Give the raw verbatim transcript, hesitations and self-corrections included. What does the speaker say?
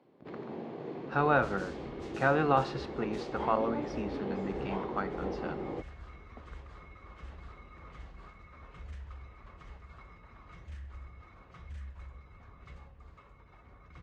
However, Kelly lost his place the following season and became quite unsettled.